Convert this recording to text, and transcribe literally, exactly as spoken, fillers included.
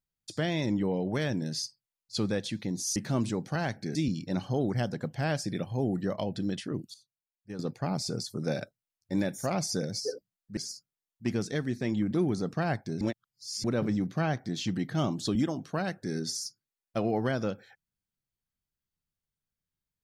expand your awareness so that you can becomes your practice, see and hold, have the capacity to hold your ultimate truths. There's a process for that. And that process, because everything you do is a practice. Whatever you practice, you become. So you don't practice, or rather,